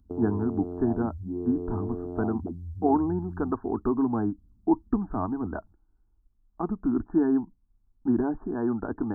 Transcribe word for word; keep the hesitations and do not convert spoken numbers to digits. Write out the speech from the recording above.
ഞങ്ങൾ ബുക്ക് ചെയ്ത ഈ താമസസ്ഥലം ഓൺലൈനിൽ കണ്ട ഫോട്ടോകളുമായി ഒട്ടും സാമ്യമല്ല. അത് തീർച്ചയായും നിരാശയായി ഉണ്ടാക്കുന്ന